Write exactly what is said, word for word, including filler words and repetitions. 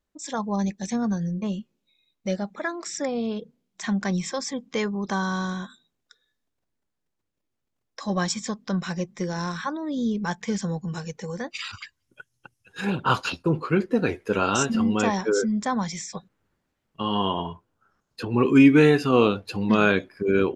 프랑스라고 하니까 생각나는데, 내가 프랑스에 잠깐 있었을 때보다 더 맛있었던 바게트가 하노이 마트에서 먹은 바게트거든? 아, 가끔 그럴 때가 있더라. 정말 진짜야, 그, 진짜 맛있어. 어, 정말 의외에서 정말 그